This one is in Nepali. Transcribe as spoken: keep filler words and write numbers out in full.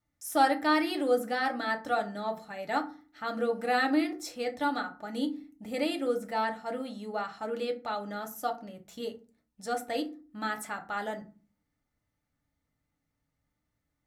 सरकारी रोजगार मात्र नभएर हाम्रो ग्रामीण क्षेत्रमा पनि धेरै रोजगारहरू युवाहरूले पाउन सक्ने थिए, जस्तै माछा पालन।